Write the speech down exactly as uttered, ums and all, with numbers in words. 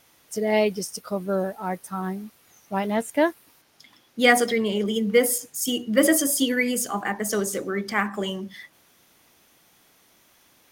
today just to cover our time. Right, Nesca? Yes, Attorney Aileen. This, see, this is a series of episodes that we're tackling